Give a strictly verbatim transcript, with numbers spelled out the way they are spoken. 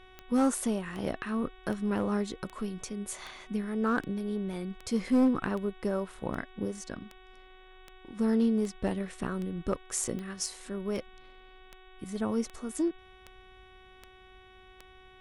Well, say I, out of my large acquaintance, there are not many men to whom I would go for wisdom. Learning is better found in books, and as for wit, is it always pleasant?